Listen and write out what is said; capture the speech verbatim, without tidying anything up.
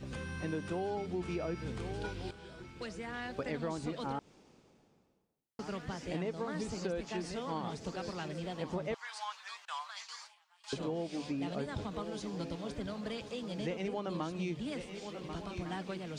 and the door will be open. Pues ya tenemos otro, otro pateando más. En este caso nos toca por la avenida de Juan. La avenida Juan Pablo segundo tomó este nombre en enero de dos mil diez. El Papa polaco ya lo